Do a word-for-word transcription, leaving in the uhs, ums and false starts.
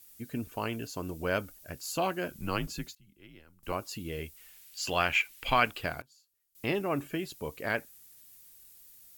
You can find us on the web at saga nine sixty a m dot c a slash podcasts and on Facebook at